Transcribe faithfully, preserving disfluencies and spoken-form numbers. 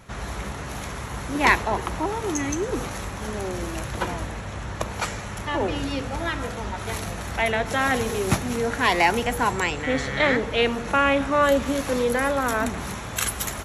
อยากออกกล้องไงถ้ามีหยิบต้องรันอยู่ตรงรับยังไปแล้วจ้ารีวิวรีวิวขายแล้วมีกระสอบใหม่นะ เอช แอนด์ เอ็ม ป้ายห้อยที่ตัวนี้น่ารัก